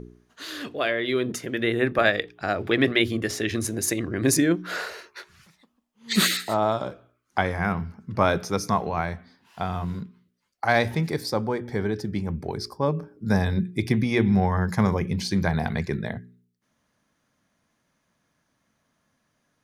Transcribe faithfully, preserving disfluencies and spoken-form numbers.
Why are you intimidated by uh, women making decisions in the same room as you? Uh, I am, but that's not why. Um, I think if Subway pivoted to being a boys' club, then it could be a more kind of like interesting dynamic in there.